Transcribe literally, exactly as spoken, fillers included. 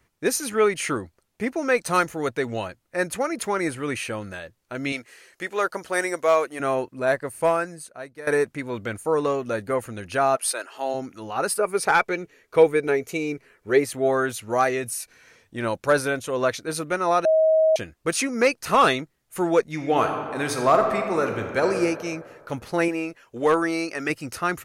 This is really true. People make time for what they want, and twenty twenty has really shown that. I mean, people are complaining about, you know, lack of funds. I get it. People have been furloughed, let go from their jobs, sent home. A lot of stuff has happened. covid nineteen, race wars, riots, you know, presidential election. There's been a lot of action. But you make time for what you want. And there's a lot of people that have been belly aching, complaining, worrying, and making time for